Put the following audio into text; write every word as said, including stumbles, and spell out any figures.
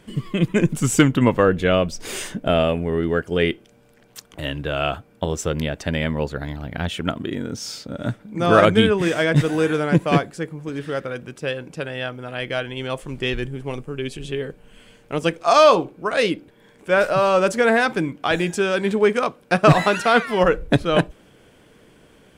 It's a symptom of our jobs um, where we work late. And uh, all of a sudden, yeah, ten a.m. rolls around. You're like, I should not be this uh, No, groggy. Admittedly, I got to bed later than I thought because I completely forgot that I did ten a.m. And then I got an email from David, who's one of the producers here. And I was like, oh, right. That uh, that's going to happen. I need to I need to wake up on time for it. So...